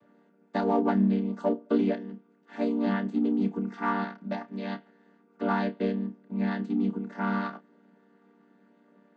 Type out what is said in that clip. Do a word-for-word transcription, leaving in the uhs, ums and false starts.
แต่ว่าวันหนึ่งเขาเปลี่ยนให้งานที่ไม่มีคุณค่าแบบเนี้ยกลายเป็นงานที่มีคุณค่า